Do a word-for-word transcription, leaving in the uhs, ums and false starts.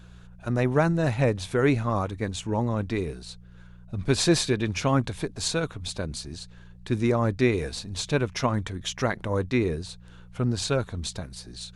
and they ran their heads very hard against wrong ideas and persisted in trying to fit the circumstances to the ideas instead of trying to extract ideas from the circumstances.